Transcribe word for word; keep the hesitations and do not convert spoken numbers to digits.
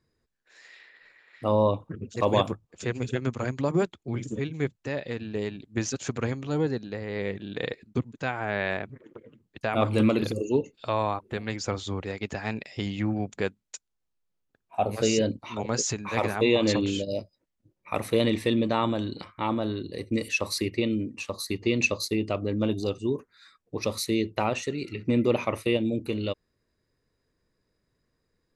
اه فيلم طبعا. إبر- فيلم فيلم ابراهيم الابيض، والفيلم بتاع ال... ال- بالذات في ابراهيم الابيض ال... ال- الدور بتاع بتاع عبد محمود. الملك زرزور. اه عبد الملك زرزور يا جدعان، ايوه بجد. ممثل حرفيا حرف ممثل ده يا جدعان ما حرفيا حصلش. ال... حرفيا الفيلم ده عمل عمل اتنين شخصيتين شخصيتين شخصية عبد الملك زرزور وشخصية عشري، الاتنين دول حرفيا ممكن